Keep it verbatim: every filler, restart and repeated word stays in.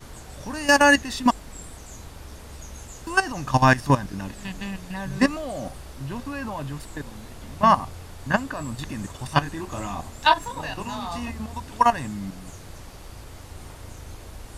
これやられてしまう。ジョス・ウェイドンかわいそうやんってなる。うん、なる。でもジョス・ウェイドンはジョス・ウェイドンでまあなんかの事件で干されてるから、あ、そうやな。そのうち戻ってこられへん。